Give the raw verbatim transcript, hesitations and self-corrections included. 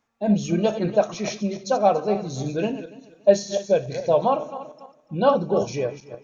amzun akken taqcict-nni d taɣerḍayt izemren ad s-teffer deg tamart neɣ deg uxjiḍ.